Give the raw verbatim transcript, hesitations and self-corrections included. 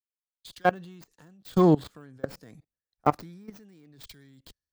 strategies and tools for investing. After years in the industry,